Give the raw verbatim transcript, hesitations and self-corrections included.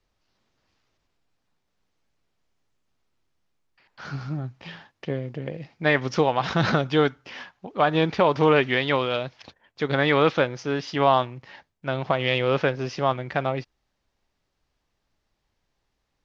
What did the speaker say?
对对，那也不错嘛，就完全跳脱了原有的，就可能有的粉丝希望能还原，有的粉丝希望能看到一些。